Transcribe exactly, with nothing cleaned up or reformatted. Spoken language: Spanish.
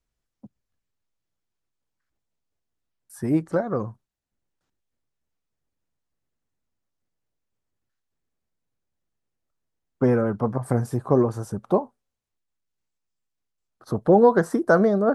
Sí, claro. Pero el Papa Francisco los aceptó. Supongo que sí, también, ¿no?